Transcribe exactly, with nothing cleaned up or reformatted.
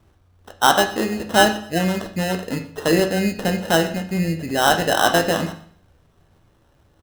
Arbeitslosigkeit, Wohnungsnot und teuren, kennzeichneten die Lage der Arbeiter und